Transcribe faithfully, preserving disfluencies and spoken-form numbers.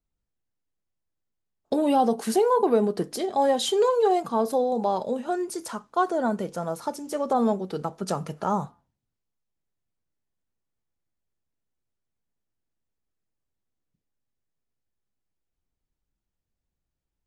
어, 야, 나 그 생각을 왜 못했지? 어, 야, 신혼여행 가서 막, 어, 현지 작가들한테 있잖아. 사진 찍어달라는 것도 나쁘지 않겠다.